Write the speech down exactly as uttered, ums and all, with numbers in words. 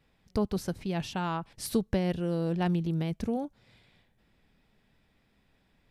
totul să fie așa super la milimetru.